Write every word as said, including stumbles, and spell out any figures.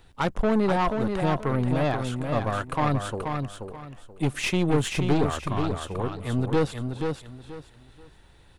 I pointed I out pointed the tampering out mask of our consort, consort, if she was if to she be was our consort, in the distance.